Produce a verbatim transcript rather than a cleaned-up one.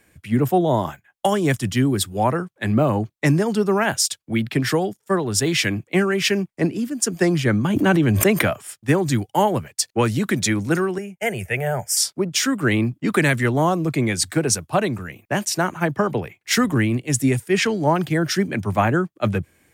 beautiful lawn. All you have to do is water and mow, and they'll do the rest. Weed control, fertilization, aeration, and even some things you might not even think of. They'll do all of it, while you can do literally anything else. With TruGreen, you can have your lawn looking as good as a putting green. That's not hyperbole. TruGreen is the official lawn care treatment provider of the